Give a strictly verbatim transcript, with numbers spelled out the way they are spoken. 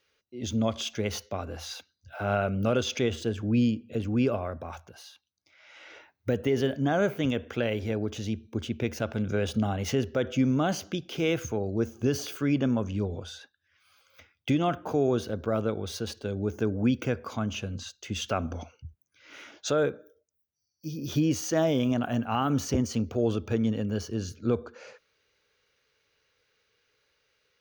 is not stressed by this, um, not as stressed as we as we are about this. But there's another thing at play here, which is he, which he picks up in verse nine. He says, "But you must be careful with this freedom of yours. Do not cause a brother or sister with a weaker conscience to stumble." So he's saying, and, and I'm sensing Paul's opinion in this is, look,